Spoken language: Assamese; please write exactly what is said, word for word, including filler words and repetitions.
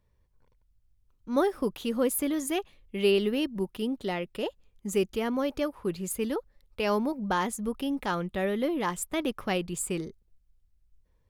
মই সুখী হৈছিলো যে ৰে'লৱে' বুকিং ক্লাৰ্কে যেতিয়া মই তেওঁক সুধিছিলো তেওঁ মোক বাছ বুকিং কাউণ্টাৰলৈ ৰাস্তা দেখুৱাই দিছিল।